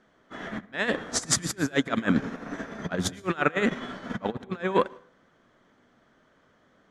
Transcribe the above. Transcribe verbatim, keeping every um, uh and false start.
Mais suspicion est quand même. Bah, je on arrête, bah, retourne yo.